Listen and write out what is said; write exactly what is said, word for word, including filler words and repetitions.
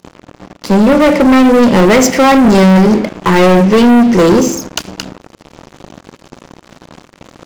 Can you recommend me a restaurant near Irving Place?